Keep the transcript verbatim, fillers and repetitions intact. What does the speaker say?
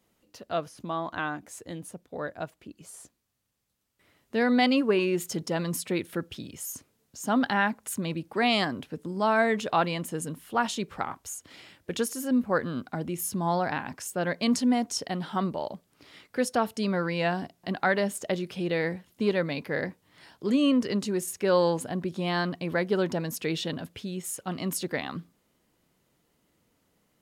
of small acts in support of peace. There are many ways to demonstrate for peace. Some acts may be grand, with large audiences and flashy props, but just as important are these smaller acts that are intimate and humble. Christophe Di Maria, an artist, educator, theater maker, leaned into his skills and began a regular demonstration of peace on Instagram.